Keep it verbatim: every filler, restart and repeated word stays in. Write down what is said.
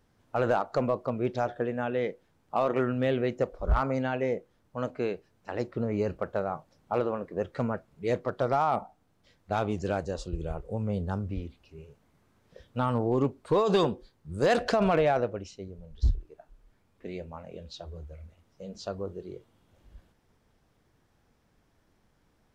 அல்லது அக்கம் பக்கம் வீட்டார்களினாலே அவர்கள் மேல் வைத்த பொறாமையினாலே உனக்கு தலைக்கு நோய் ஏற்பட்டதா, அல்லது உனக்கு வெட்கம் ஏற்பட்டதா? தாவீது ராஜா சொல்கிறார், உம்மை நம்பி இருக்கிறேன், நான் ஒரு போதும் வெட்கமடையாதபடி செய்யும் என்று சொல்கிறார். பிரியமான என் சகோதரனே, என் சகோதரியே,